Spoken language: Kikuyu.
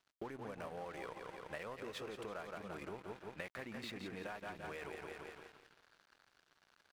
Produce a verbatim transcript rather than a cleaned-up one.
uri mwena woryo na yothe ecoretwo rangi mwiru na ikarigicĩrio nĩ rangi mwerũ.